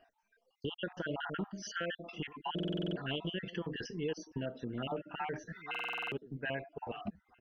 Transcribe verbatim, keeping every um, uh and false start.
Während seiner Amtszeit trieb Bonn die Einrichtung des ersten Nationalparks Baden-Württemberg voran.